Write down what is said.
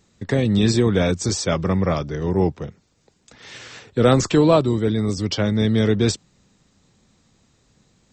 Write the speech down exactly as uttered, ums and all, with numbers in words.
якая не з'яўляецца сябрам Рады Еўропы. Іранскія ўлады ўвялі надзвычайныя меры бяспекі